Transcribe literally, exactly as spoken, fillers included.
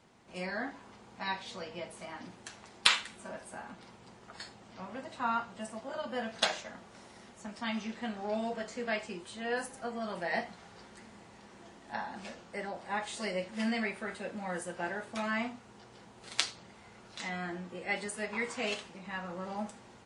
Air actually gets in. So it's uh, over the top, just a little bit of pressure. Sometimes you can roll the two by two just a little bit. Uh, it'll actually, they, then they refer to it more as a butterfly. And the edges of your tape, you have a little